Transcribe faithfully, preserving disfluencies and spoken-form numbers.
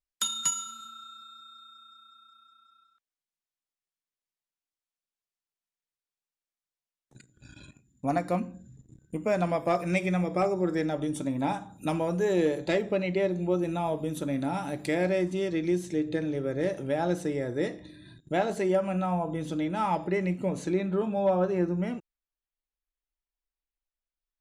வணக்கம். இப்போ நம்ம பா இன்றைக்கி நம்ம பார்க்க போகிறது என்ன அப்படின்னு சொன்னிங்கன்னா, நம்ம வந்து டைப் பண்ணிகிட்டே இருக்கும்போது என்ன அப்படின்னு சொன்னிங்கன்னா, garage release lid and liver வேலை செய்யாது. வேலை செய்யாமல் என்ன ஆகும் அப்படின்னு சொன்னிங்கன்னா, அப்படியே நிற்கும். சிலிண்டரும் மூவ் ஆகாது, எதுவுமே